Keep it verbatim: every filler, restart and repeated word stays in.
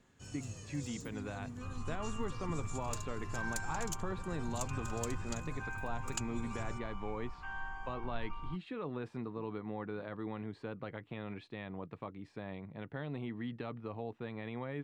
dig too deep into that. That was where some of the flaws started to come. Like, I personally love the voice, and I think it's a classic movie bad guy voice, but, like, he should have listened a little bit more to everyone who said, like, I can't understand what the fuck he's saying. And apparently he redubbed the whole thing anyways.